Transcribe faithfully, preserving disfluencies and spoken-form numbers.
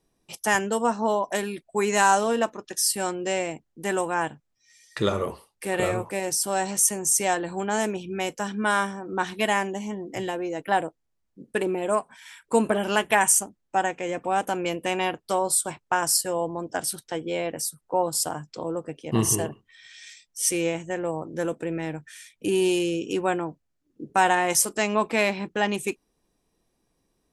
estando bajo el cuidado y la protección de, del hogar. Claro, Creo claro. que eso es esencial, es una de mis metas más, más grandes en, en la vida. Claro, primero comprar la casa para que ella pueda también tener todo su espacio, montar sus talleres, sus cosas, todo lo que quiera hacer. Ujú. Sí, es de lo, de lo primero. Y, y bueno, para eso tengo que planificar